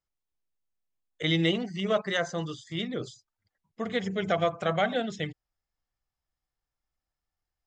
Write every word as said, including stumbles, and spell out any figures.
Ele nem viu a criação dos filhos, porque, tipo, ele tava trabalhando sempre.